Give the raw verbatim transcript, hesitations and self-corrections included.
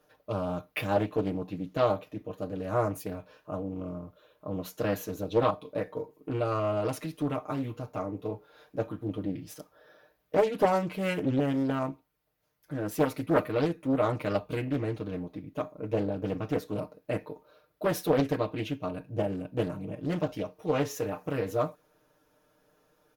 uhm, carico di emotività, che ti porta delle ansia, a un a uno stress esagerato. Ecco, la la scrittura aiuta tanto da quel punto di vista. E aiuta anche nella ehm, sia la scrittura che la lettura, anche all'apprendimento dell'emotività del dell'empatia, scusate. Ecco, questo è il tema principale del dell'anime. L'empatia può essere appresa